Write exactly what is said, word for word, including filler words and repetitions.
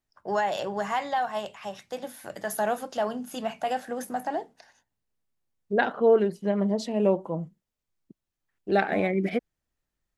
و- وهل لو هي- هيختلف تصرفك لو انتي محتاجة فلوس مثلا؟ لا خالص، ده ملهاش علاقة. لا يعني بحس